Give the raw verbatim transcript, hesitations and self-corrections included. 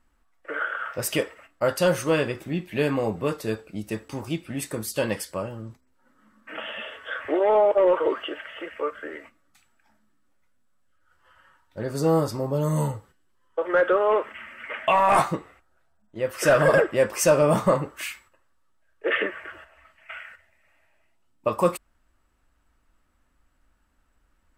Parce que un temps, je jouais avec lui, puis là, mon bot, euh, il était pourri, puis lui, c'est comme si c'était un expert. Hein. Oh, qu'est-ce qui s'est passé? Allez, vas-y, c'est mon ballon. Tornado. Ah! Oh! Il a pris sa, il a pris sa revanche. Par quoi que...